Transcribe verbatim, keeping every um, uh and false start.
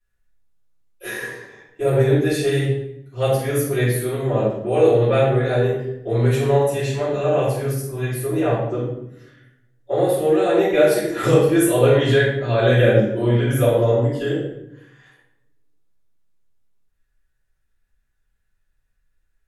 Ya benim de şey Hot Wheels koleksiyonum vardı. Bu arada onu ben böyle hani on beş on altı yaşıma kadar Hot Wheels koleksiyonu yaptım. Ama sonra hani gerçekten Hot Wheels alamayacak hale geldik. Öyle bir zamlandı ki.